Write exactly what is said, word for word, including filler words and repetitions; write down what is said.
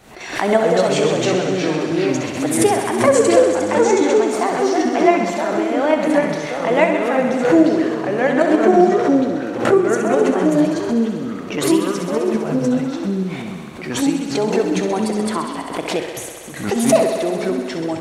I know that I should have German for years, but still, I'm very German. I learned it myself. I learned it from my website. I learned it from the pool. I learned it from the pool. The pool is from the website. Do you see? It's from the website. Do you see? Don't look too much at the top, at the clips. But still, don't look too much.